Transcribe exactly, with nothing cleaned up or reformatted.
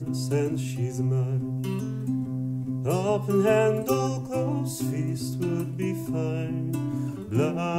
since she's mine. Open handle, closed fist would be fine. Blood